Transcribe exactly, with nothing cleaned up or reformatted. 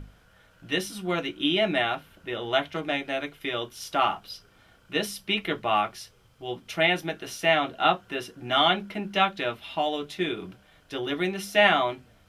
This is where the E M F, the electromagnetic field, stops. This speaker box will transmit the sound up this non-conductive hollow tube, delivering the sound